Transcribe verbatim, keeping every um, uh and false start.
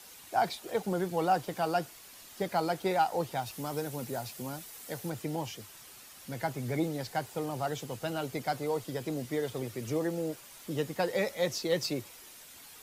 Εντάξει, έχουμε πει πολλά και καλά και, καλά και όχι άσχημα, δεν έχουμε πει άσχημα. Έχουμε θυμώσει. Με κάτι γκρίνιες, κάτι θέλω να βαρέσω το πέναλτι, κάτι όχι γιατί μου πήρε στο γλυφιτζούρι μου. Γιατί, ε, έτσι, έτσι.